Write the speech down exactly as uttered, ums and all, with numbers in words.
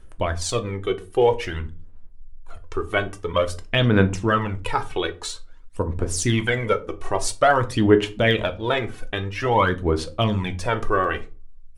by sudden good fortune, could prevent the most eminent Roman Catholics from perceiving that the prosperity which they at length enjoyed was only temporary.